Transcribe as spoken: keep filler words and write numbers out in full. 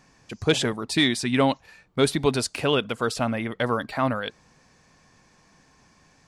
a pushover too. So you don't, most people just kill it the first time they ever encounter it.